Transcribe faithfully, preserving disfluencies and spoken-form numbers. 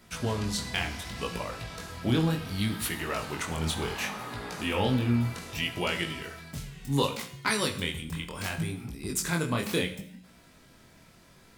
Which ones act the part? We'll let you figure out which one is which. The all-new Jeep Wagoneer. Look, I like making people happy. It's kind of my thing.